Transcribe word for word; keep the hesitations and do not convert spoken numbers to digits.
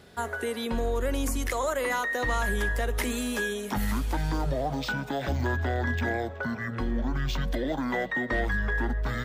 तेरी मोरनी सी तोरिया तबाही करती, तेरी मोरनी सी तोरिया तबाही करती।